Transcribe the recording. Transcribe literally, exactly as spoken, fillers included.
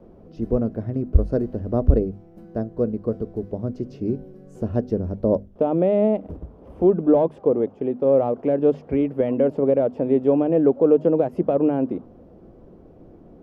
जीवन कहानी प्रसारित हेबा परे तांको निकटकू पहुंची साहाय्यर हाथ। तो आम फूड ब्लॉग्स करूँ एक्चुअली तो राउरकेला जो स्ट्रीट वेंडर्स वगैरह अच्छा जो मैंने लोकलोचन को आसी पारु ना